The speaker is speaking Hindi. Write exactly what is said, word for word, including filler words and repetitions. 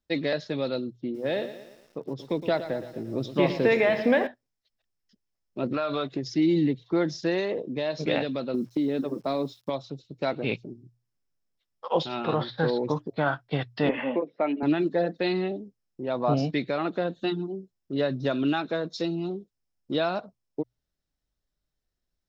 गैस से बदलती है तो उसको क्या कहते हैं उस किससे प्रोसेस को। गैस में? मतलब किसी लिक्विड से गैस में जब गैस। बदलती है तो बताओ उस प्रोसेस को क्या ठीक। कहते हैं। उस हाँ तो प्रोसेस को उसको क्या कहते हैं? उसको संघनन कहते हैं, या हम्म वाष्पीकरण कहते हैं, या जमना कहते हैं, या